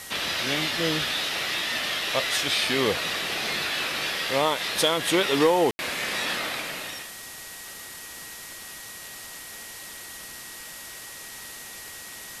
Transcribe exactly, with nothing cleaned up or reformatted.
Empty. That's for sure. Right, time to hit the road.